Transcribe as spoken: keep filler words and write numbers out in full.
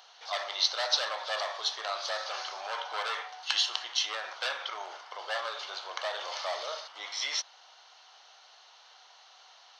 Administrația locală a fost finanțată într-un mod corect și suficient pentru programele de dezvoltare locală. Există